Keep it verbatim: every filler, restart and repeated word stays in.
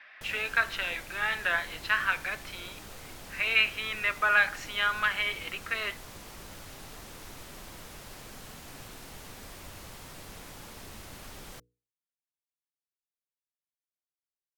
Ekicweka kya Uganda ekyahagati haihi ne barracks y'amahe erikwe